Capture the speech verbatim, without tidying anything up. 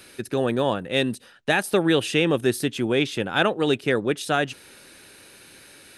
that's going on. And that's the real shame of this situation. I don't really care which side